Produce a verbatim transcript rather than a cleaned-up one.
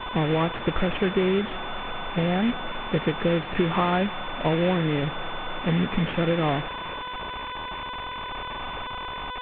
I'll watch the pressure gauge, and if it goes too high, I'll warn you, and you can shut it off.